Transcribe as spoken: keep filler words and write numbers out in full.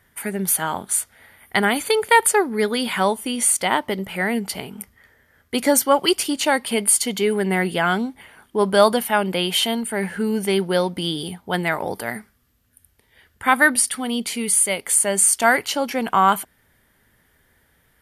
for themselves. And I think that's a really healthy step in parenting. Because what we teach our kids to do when they're young will build a foundation for who they will be when they're older. Proverbs twenty-two six says, "Start children off